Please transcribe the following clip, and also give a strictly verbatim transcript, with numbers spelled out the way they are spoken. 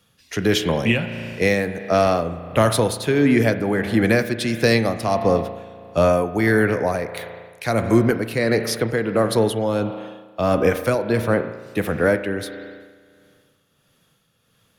traditionally. Yeah. In uh, Dark Souls two, you had the weird human effigy thing on top of uh, weird, like, kind of movement mechanics compared to Dark Souls one. Um, it felt different, different directors.